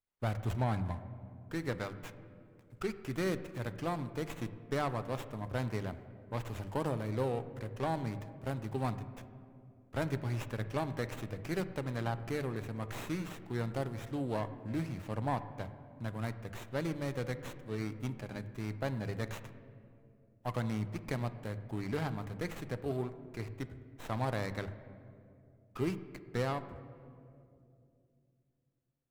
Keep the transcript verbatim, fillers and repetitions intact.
väärtusmaailma. Kõigepealt, kõik ideed ja reklaamtekstid peavad vastama brändile. Vastasel korral ei loo reklaamid brändi kuvandit. Brändipõhiste reklaamtekstide kirjutamine läheb keerulisemaks siis, kui on tarvis luua lühiformaate, nagu näiteks välimeediatekst või interneti bänneritekst. Aga nii pikemate kui lühemate tekstide puhul kehtib sama reegel. Kõik peab